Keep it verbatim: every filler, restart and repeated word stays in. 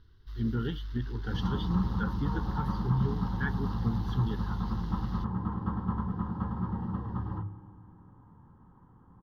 Im Bericht wird unterstrichen, dass diese Passunion sehr gut funktioniert hat.